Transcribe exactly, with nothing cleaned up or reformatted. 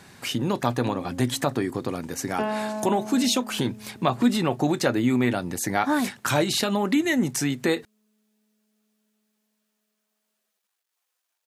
品の建物ができたということなんですが、この富士食品、まあ、富士の昆布茶で有名なんですが、はい、会社の理念について